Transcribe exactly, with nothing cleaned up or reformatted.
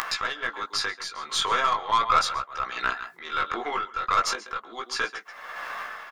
väljakutseks on sojaoa kasvatamine, mille puhul ta katsetab uudset